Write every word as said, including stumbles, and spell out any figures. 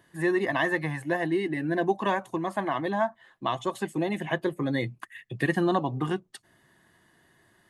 الزياده دي انا عايز اجهز لها ليه؟ لان انا بكره هدخل مثلا اعملها مع الشخص الفلاني في الحته الفلانيه. ابتديت ان انا بضغط